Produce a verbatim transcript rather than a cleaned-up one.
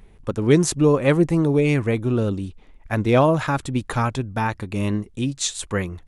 but the winds blow everything away regularly, and they all have to be carted back again each spring.